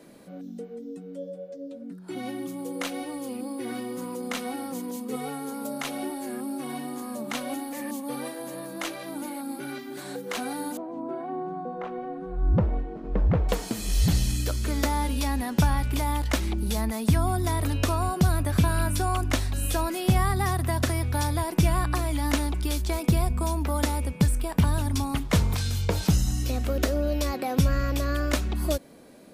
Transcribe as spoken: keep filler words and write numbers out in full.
To'kilar yana barglar, yana yo'llarni ko'madi xazon. Soniyalar daqiqalarga aylanib kechaga kun bo'ladi bizga armon. Te budu nada mana